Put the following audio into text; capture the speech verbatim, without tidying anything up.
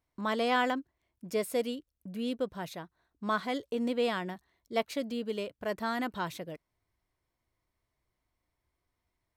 മലയാളം, ജെസെരി (ദ്വീപ് ഭാഷ), മഹൽ എന്നിവയാണ് ലക്ഷദ്വീപിലെ പ്രധാന ഭാഷകൾ.